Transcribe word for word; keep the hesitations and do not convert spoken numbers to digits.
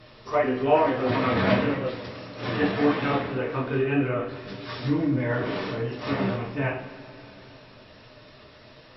Quite as long as I want to imagine, but just working out because I come to the end of the room there, so I just put it like that.